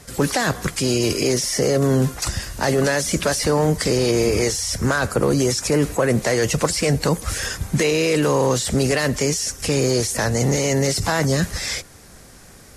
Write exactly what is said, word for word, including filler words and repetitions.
Porque es eh, hay una situación que es macro y es que el cuarenta y ocho por ciento de los migrantes que están en, en España